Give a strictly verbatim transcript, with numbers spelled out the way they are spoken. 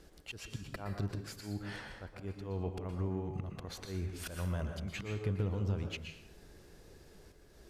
českých countertextů, tak je to opravdu naprostý fenomén. Tím člověkem byl Honza Víčný.